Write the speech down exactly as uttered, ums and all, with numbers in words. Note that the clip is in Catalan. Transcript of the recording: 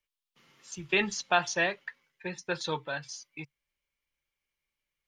Si tens pa sec, fes-te sopes, i si